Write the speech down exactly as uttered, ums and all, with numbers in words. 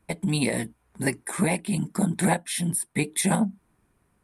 Get me a The Cracking Contraptions picture.